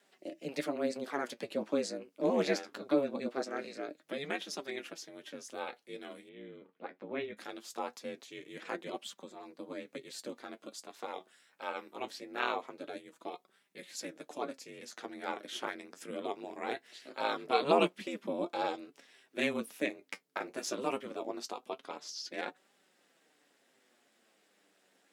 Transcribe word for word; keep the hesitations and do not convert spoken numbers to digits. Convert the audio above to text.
in different ways, and you kind of have to pick your poison, or yeah. just go with what your personality is like. But you mentioned something interesting, which is that, you know, you, like, the way you kind of started, you, you had your obstacles along the way, but you still kind of put stuff out. Um, and obviously now, alhamdulillah, you've got, you can say the quality is coming out, is shining through a lot more, right? Um, but a lot of people, um, they would think, and there's a lot of people that want to start podcasts, yeah?